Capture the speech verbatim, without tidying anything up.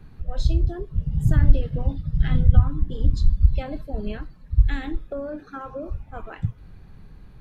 Washington, San Diego, and Long Beach, California, and Pearl Harbor, Hawaii.